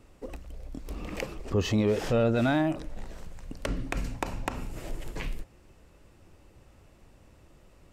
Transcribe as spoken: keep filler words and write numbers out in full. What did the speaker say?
Pushing a bit further now.